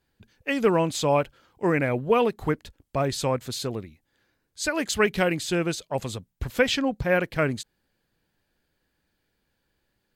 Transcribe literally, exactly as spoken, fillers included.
either on-site or in our well-equipped Bayside facility. Celex Recoating Service offers a professional powder coating